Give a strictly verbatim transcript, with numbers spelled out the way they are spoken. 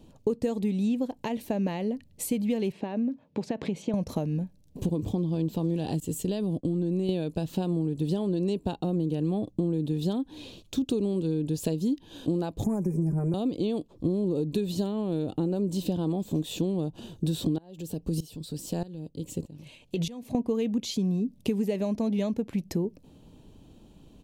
auteur du livre « Alpha Male, séduire les femmes pour s'apprécier entre hommes ». Pour reprendre une formule assez célèbre, on ne naît pas femme, on le devient, on ne naît pas homme également, on le devient. Tout au long de, de sa vie, on apprend à devenir un homme et on, on devient un homme différemment en fonction de son âge, de sa position sociale, et cetera. Et Gianfranco Rebbuccini, que vous avez entendu un peu plus tôt,